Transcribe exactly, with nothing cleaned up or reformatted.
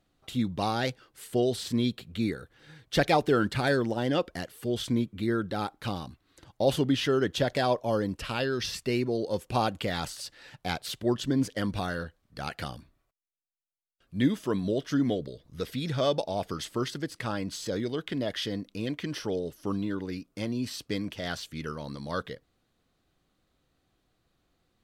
you buy Full Sneak Gear. Check out their entire lineup at full sneak gear dot com. Also be sure to check out our entire stable of podcasts at sportsmans empire dot com. New from Moultrie Mobile, the Feed Hub offers first-of-its-kind cellular connection and control for nearly any spin cast feeder on the market.